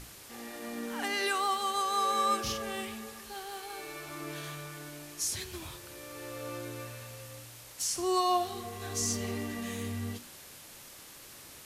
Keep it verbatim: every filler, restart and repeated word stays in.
Алешенька, сынок, словно сын.